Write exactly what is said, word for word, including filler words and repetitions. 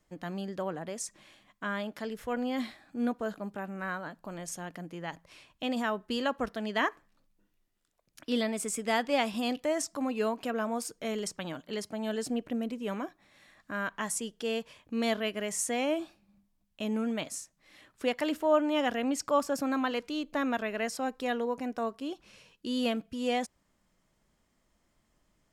mil dólares. Uh, en California no puedes comprar nada con esa cantidad. Anyhow, vi la oportunidad y la necesidad de agentes como yo que hablamos el español. El español es mi primer idioma, uh, así que me regresé en un mes. Fui a California, agarré mis cosas, una maletita, me regreso aquí a Louisville, Kentucky y empiezo